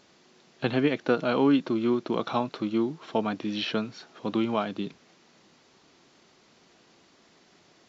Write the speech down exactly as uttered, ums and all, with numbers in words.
and having acted I owe IT to you to account to you for my decisions for doing what I did